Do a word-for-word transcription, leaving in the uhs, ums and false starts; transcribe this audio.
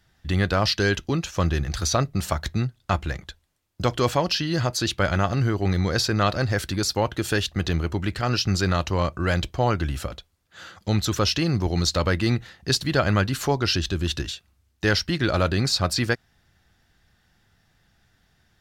Dinge darstellt und von den interessanten Fakten ablenkt. Doktor Fauci hat sich bei einer Anhörung im U S-Senat ein heftiges Wortgefecht mit dem republikanischen Senator Rand Paul geliefert. Um zu verstehen, worum es dabei ging, ist wieder einmal die Vorgeschichte wichtig. Der Spiegel allerdings hat sie weg